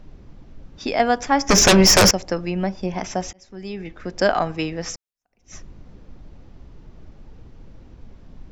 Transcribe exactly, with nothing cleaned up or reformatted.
He advertised the services of the women he had successfully recruited on various websites.